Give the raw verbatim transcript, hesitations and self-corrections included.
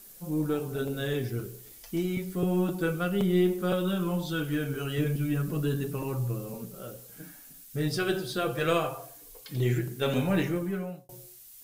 Couleur de neige, il faut te marier par devant ce vieux mûrier. Je ne me souviens pas des, des paroles, pardon. Mais il savait tout ça. Puis alors, les, dans le moment, il jouait au violon.